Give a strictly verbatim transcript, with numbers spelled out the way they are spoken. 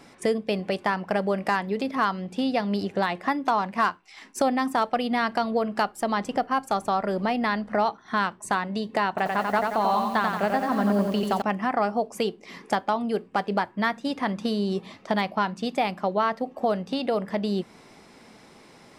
ซึ่งเป็นไปตามกระบวนการยุติธรรมที่ยังมีอีกหลายขั้นตอนค่ะส่วนนางสาวปรินากังวลกับสมาชิกภาพสสหรือไม่นั้นเพราะหากศาลฎีกาประทับรับฟ้องตามรัฐธรรมนูญปีสองพันห้าร้อยหกสิบจะต้องหยุดปฏิบัติหน้าที่ทันทีทนายความชี้แจงค่ะว่าทุกคนที่โดนคดี